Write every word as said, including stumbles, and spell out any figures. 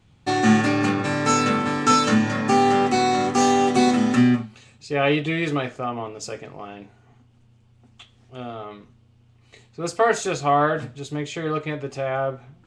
So yeah, I do use my thumb on the second line. Um, so this part's just hard. Just make sure you're looking at the tab.